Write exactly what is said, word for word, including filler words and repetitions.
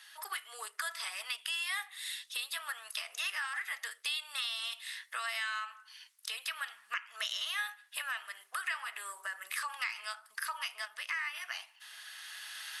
có bị mùi cơ thể này kia, khiến cho mình cảm giác uh, rất là tự tin nè, rồi uh, khiến cho mình mạnh mẽ khi mà mình bước ra ngoài đường và mình không ngại ngần, không ngại ngần với ai á bạn.